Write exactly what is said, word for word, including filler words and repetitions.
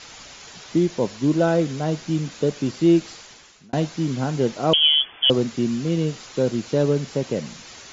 fifth of July nineteen thirty-six, nineteen hundred hours, seventeen minutes, thirty-seven seconds.